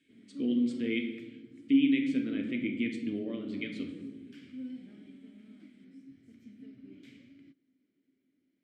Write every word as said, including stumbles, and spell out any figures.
It's Golden State, Phoenix, and then I think against New Orleans, against a